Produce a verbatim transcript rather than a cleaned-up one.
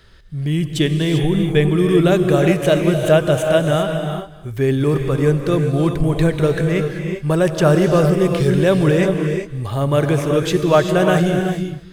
मी चेन्नईहून बेंगळुरूला गाडी चालवत जात असताना वेल्लोरपर्यंत मोठमोठ्या ट्रकने मला चारी बाजूने घेरल्यामुळे महामार्ग सुरक्षित वाटला नाही.